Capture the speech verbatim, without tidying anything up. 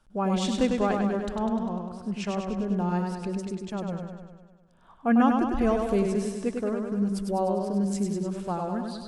Why should they brighten their tomahawks and sharpen their knives against each other? Are not the pale faces thicker than the swallows in the season of flowers?